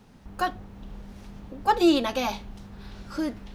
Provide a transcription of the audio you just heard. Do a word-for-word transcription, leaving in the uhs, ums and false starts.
ก็ก็ดีนะแกคือ